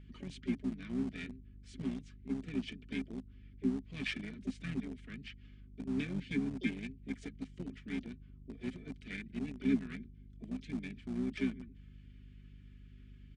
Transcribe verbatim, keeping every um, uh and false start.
across people now and then, smart, intelligent people who will partially understand your French, but no human being except the thought reader will ever obtain any glimmering of what you meant when you were German.